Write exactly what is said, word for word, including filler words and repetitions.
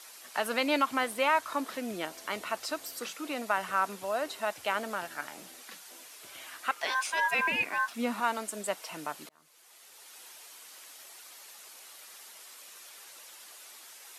Also wenn ihr nochmal sehr komprimiert ein paar Tipps zur Studienwahl haben wollt, hört gerne mal rein. Habt euch schön. Wir hören uns im September wieder.